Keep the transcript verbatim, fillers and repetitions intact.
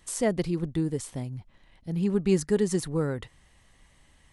said that he would do this thing, and he would be as good as his word.